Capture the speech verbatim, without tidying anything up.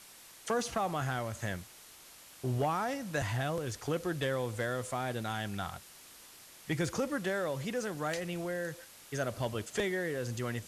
First problem I have with him. Why the hell is Clipper Darrell verified and I am not? Because Clipper Darrell, he doesn't write anywhere. He's not a public figure. He doesn't do anything